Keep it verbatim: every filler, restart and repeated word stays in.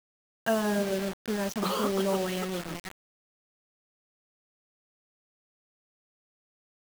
เออเกลือชมพูโรยอะไรอย่างเงี้ย